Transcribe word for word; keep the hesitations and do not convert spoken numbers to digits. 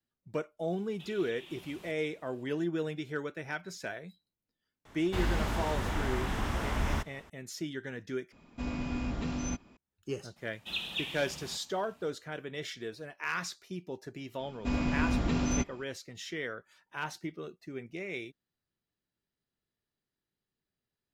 but only do it if you, A, are really willing to hear what they have to say, B, you're going to follow through, and, and, and C, you're going to do it. Yes. Okay. Because to start those kind of initiatives and ask people to be vulnerable, ask people to take a risk and share, ask people to engage,